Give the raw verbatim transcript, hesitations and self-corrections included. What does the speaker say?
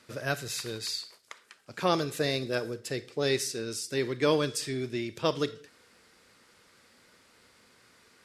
of Ephesus, a common thing that would take place is they would go into the public